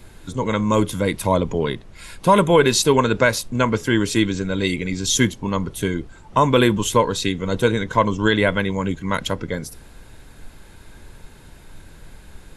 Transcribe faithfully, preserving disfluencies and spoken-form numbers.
It's not going to motivate Tyler Boyd. Tyler Boyd is still one of the best number three receivers in the league, and he's a suitable number two. Unbelievable slot receiver, and I don't think the Cardinals really have anyone who can match up against him.